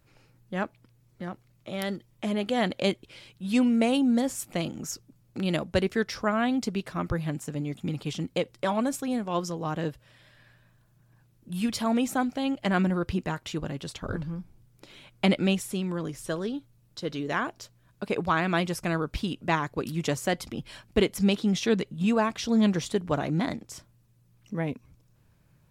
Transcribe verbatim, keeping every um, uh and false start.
Yep. Yep. And, and again, it, you may miss things, you know, but if you're trying to be comprehensive in your communication, it honestly involves a lot of, you tell me something and I'm going to repeat back to you what I just heard. Mm-hmm. And it may seem really silly to do that. Okay, why am I just going to repeat back what you just said to me? But it's making sure that you actually understood what I meant. Right.